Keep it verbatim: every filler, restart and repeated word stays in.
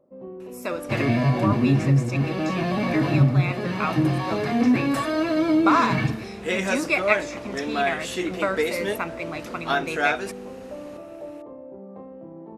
So it's going to be four weeks of sticking to your meal plan without these built-in treats. But hey, you do get going? extra containers versus something like twenty-one days.